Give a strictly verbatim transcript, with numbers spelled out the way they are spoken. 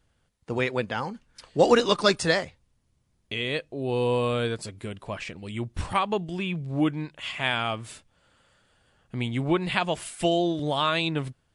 the way it went down, what would it look like today? It would. That's a good question. Well, you probably wouldn't have. I mean, you wouldn't have a full line of